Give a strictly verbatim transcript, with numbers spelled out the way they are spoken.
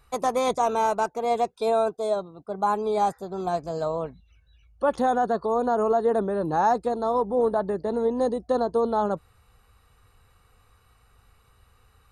दे चाहे मैं बकरे रखे हो ते कुर्बानी वास्ते तू ना लो पठिया ना तो कौन ना रोला जेड़ा मेरे नायक है ना वो बूंद अड्डे तेन इन्ने दिते ना तो ना